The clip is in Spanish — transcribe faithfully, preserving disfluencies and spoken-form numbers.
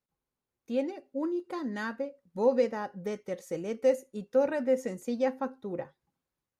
Tiene única nave, bóveda de terceletes y torre de sencilla factura.